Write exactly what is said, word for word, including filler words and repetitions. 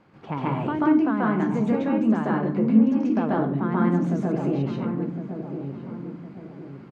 K. Funding finance is a trading style of the Community Development Finance Association.